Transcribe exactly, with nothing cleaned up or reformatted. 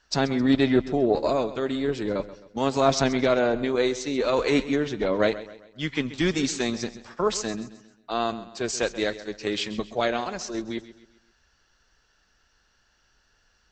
time you redid your pool? Oh, thirty years ago. When was the last time you got a new A C? Oh, eight years ago, right? You can do these things in person um, to set the expectation, but quite honestly, we've